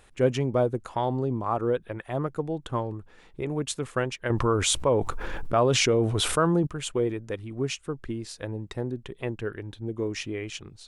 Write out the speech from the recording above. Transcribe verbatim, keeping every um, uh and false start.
judging by the calmly moderate and amicable tone in which the French emperor spoke. Balashov was firmly persuaded that he wished for peace and intended to enter into negotiations.